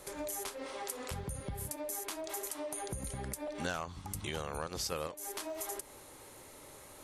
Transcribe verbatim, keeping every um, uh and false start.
Now, you're going to run the setup.